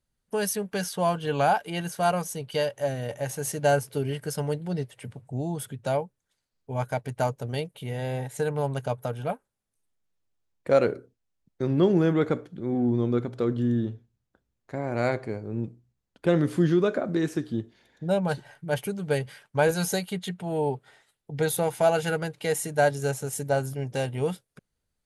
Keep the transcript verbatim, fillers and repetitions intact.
Conheci um pessoal de lá e eles falaram assim que é, é, essas cidades turísticas são muito bonitas, tipo Cusco e tal, ou a capital também, que é. Você lembra o nome da capital de lá? Cara, eu não lembro a cap- o nome da capital de. Caraca, eu não- cara, me fugiu da cabeça aqui. Não, mas, mas tudo bem. Mas eu sei que, tipo, o pessoal fala geralmente que é cidades, essas cidades do interior.